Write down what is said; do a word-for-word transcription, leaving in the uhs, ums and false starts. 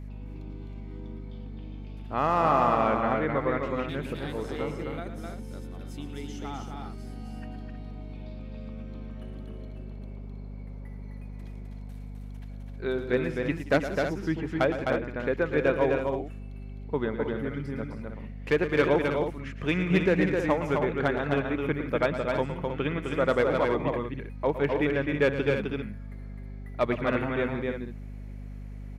Ah, da haben wir aber ganz schön schnell vertraut, oder? Das ist noch ziemlich scharf. Äh, wenn es jetzt das ist, wofür ich es halte, dann klettern wir darauf. Oh, wir haben gar nicht mehr Münzen davon. Klettern wir darauf und springen hinter den Zaun, weil wir keinen anderen Weg finden, um da reinzukommen. Bringen uns zwar dabei um, aber auferstehen dann wieder drin. Aber ich meine, dann haben wir